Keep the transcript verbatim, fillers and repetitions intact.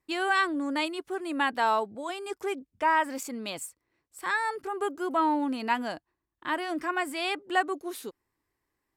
बेयो आं नुनायनिफोरनि मादाव बयनिख्रुइ गाज्रिसिन मेस। सानफ्रोमबो गोबाव नेनाङो, आरो ओंखामआ जेब्लाबो गुसु!